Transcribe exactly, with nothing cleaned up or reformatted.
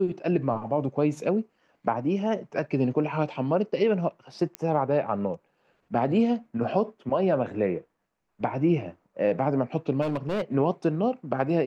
يتقلّب مع بعضه كويس أوي، بعديها اتأكد إن كل حاجة اتحمّرت تقريبًا ه ست، سبع دقايق على النار، بعديها نحُط مَيّة مغلية، بعديها آآ بعد ما نحُط المَيّة المغلية نوطّي النار، بعديها